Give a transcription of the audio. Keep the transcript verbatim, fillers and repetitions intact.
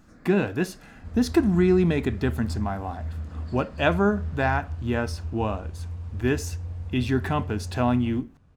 good. This, this could really make a difference in my life. Whatever that yes was, this is your compass telling you